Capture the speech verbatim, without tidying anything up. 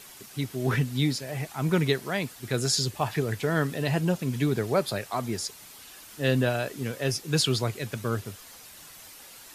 that people would use, hey, I'm going to get ranked because this is a popular term, and it had nothing to do with their website, obviously. And, uh, you know, as this was like at the birth of